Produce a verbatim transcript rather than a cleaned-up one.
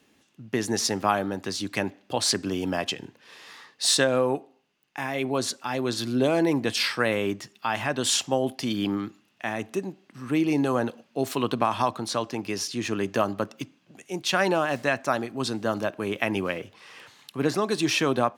business environment as you can possibly imagine. So I was I was learning the trade. I had a small team. I didn't really know an awful lot about how consulting is usually done, but it, in China at that time, it wasn't done that way anyway. But as long as you showed up